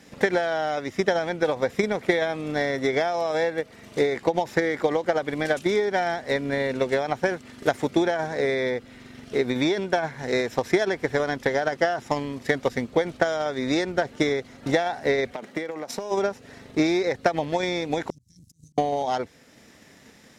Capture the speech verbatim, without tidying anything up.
Esta es la visita también de los vecinos que han eh, llegado a ver eh, cómo se coloca la primera piedra en eh, lo que van a ser las futuras eh, eh, viviendas eh, sociales que se van a entregar acá. Son ciento cincuenta viviendas que ya eh, partieron las obras y estamos muy, muy contentos como al